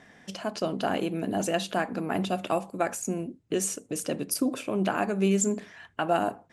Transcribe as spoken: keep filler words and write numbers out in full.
hatte und da eben in einer sehr starken Gemeinschaft aufgewachsen ist, ist der Bezug schon da gewesen. Aber